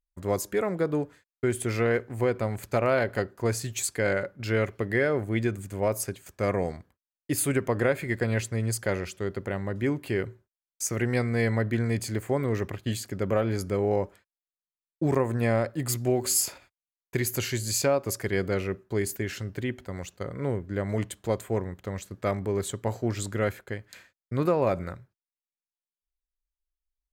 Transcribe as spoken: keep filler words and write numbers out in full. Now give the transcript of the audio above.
в двадцать первом году, то есть уже в этом вторая, как классическая джей ар пи джи, выйдет в двадцать втором. И судя по графике, конечно, и не скажешь, что это прям мобилки. Современные мобильные телефоны уже практически добрались до уровня Xbox триста шестьдесят, а скорее даже PlayStation три, потому что, ну, для мультиплатформы, потому что там было все похуже с графикой. Ну да ладно.